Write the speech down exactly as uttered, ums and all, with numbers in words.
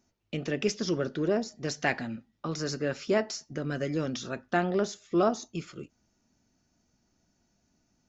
Entre aquestes obertures destaquen els esgrafiats de medallons, rectangles, flors i fruit.